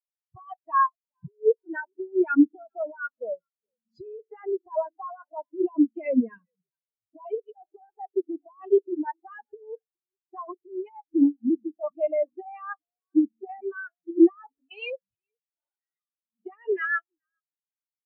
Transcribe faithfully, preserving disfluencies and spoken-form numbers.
pata peace na kuu ya mtoto wako. Shida ni sawasawa kwa kila Mkenya. Kwa hivyo sote tukubali Jumatatu, sauti yetu ni kutokelezea kusema enough is. Jana